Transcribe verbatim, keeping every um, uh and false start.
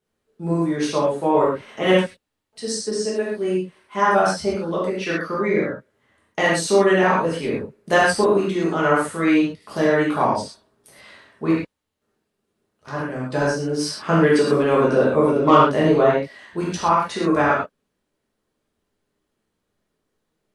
move your soul forward. And if to specifically have us take a look at your career and sort it out with you, that's what we do on our free clarity calls. We, I don't know, dozens, hundreds of women over the over the month anyway, we talk to about